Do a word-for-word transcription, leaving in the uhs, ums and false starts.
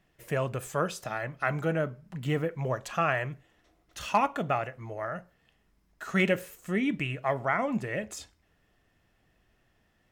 failed the first time. I'm going to give it more time, talk about it more, create a freebie around it,